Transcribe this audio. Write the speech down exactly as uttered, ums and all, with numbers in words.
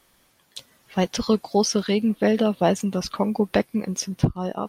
Weitere große Regenwälder weisen das Kongo-Becken in Zentralafrika